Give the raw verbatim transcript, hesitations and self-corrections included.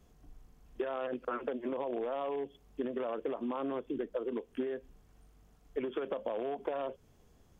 Ya entran también los abogados, tienen que lavarse las manos, desinfectarse los pies, el uso de tapabocas,